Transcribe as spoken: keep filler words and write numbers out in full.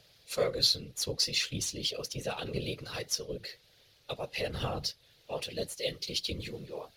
Ferguson zog sich schließlich aus dieser Angelegenheit zurück, aber Panhard baute letztendlich den Junior.